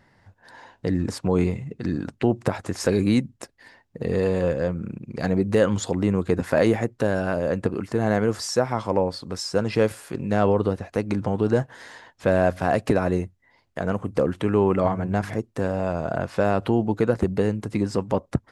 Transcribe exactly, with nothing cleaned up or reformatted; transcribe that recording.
ال- اسمه ايه الطوب تحت السجاجيد. آم، يعني بتضايق المصلين وكده، في اي حته انت قلت لنا هنعمله في الساحه خلاص، بس انا شايف انها برضه هتحتاج الموضوع ده. ف- فهاكد عليه. يعني انا كنت قلت له لو عملناها في حته فيها طوب وكده تبقى انت تيجي تظبطها.